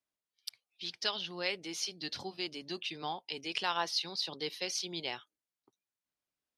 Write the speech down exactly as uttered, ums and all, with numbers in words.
Victor Jouët décide de trouver des documents et déclarations sur des faits similaires.